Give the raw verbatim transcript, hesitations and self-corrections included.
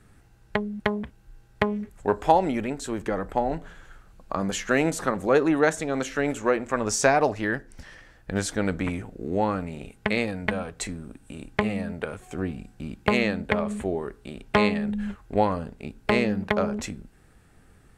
We're palm muting, so we've got our palm on the strings, kind of lightly resting on the strings right in front of the saddle here. And it's going to be one E and a, two E and a, three E and a, four E and one E and a, two.